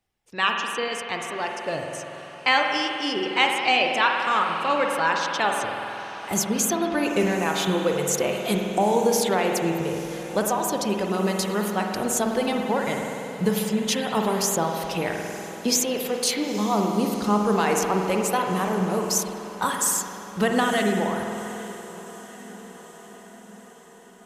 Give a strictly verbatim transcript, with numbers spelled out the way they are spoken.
mattresses, and select goods. Leesa.com forward slash Chelsea. As we celebrate International Women's Day and all the strides we've made, let's also take a moment to reflect on something important, the future of our self-care. You see, for too long, we've compromised on things that matter most, us, but not anymore.